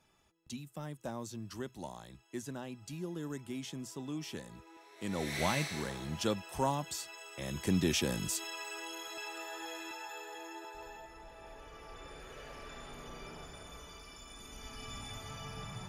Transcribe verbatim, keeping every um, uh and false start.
D five thousand drip line is an ideal irrigation solution in a wide range of crops and conditions.